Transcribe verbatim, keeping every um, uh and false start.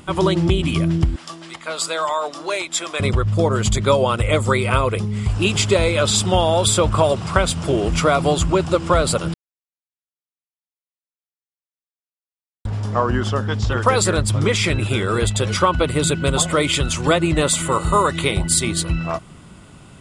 traveling media, because there are way too many reporters to go on every outing. Each day, a small so-called press pool travels with the president. How are you, sir? Good, sir. The president's mission here is to trumpet his administration's readiness for hurricane season.